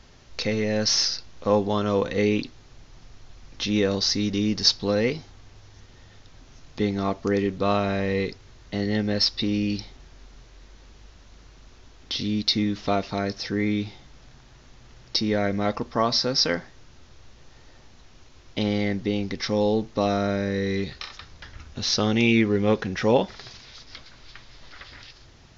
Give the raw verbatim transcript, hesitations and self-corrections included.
K S zero one zero eight G L C D display being operated by an M S P G two five five three Ti microprocessor and being controlled by a Sony remote control.